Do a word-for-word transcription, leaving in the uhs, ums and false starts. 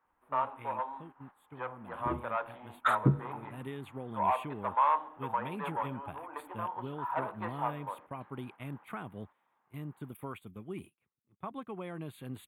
a potent storm and high atmospheric that is rolling ashore with major impacts that will threaten lives, property, and travel into the first of the week. Public awareness and